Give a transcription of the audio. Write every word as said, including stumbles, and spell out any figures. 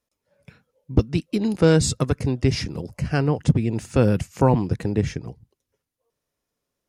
But the inverse of a conditional cannot be inferred from the conditional.